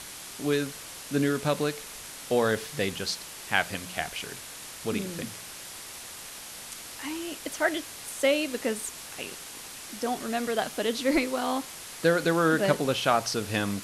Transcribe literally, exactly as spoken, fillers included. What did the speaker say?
with the New Republic, or if they just have him captured. What do you hmm. think? I it's hard to say because I don't remember that footage very well. There there were but... a couple of shots of him